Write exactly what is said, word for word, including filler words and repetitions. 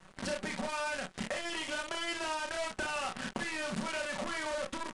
Pijuan, Eric Lamela anota, pide fuera de juego los turcos.